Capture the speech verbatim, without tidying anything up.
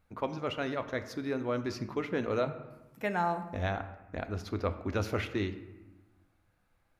Dann kommen sie wahrscheinlich auch gleich zu dir und wollen ein bisschen kuscheln, oder? Genau. Ja, ja, das tut auch gut, das verstehe ich.